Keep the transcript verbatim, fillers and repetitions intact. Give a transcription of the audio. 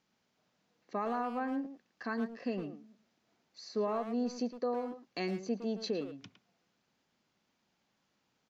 Fjallraven Kanken, Suavecito and City Chain.